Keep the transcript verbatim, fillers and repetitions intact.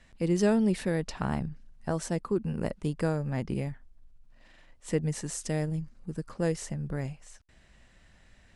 "It is only for a time, else I couldn't let thee go, my dear," said Missus Sterling with a close embrace.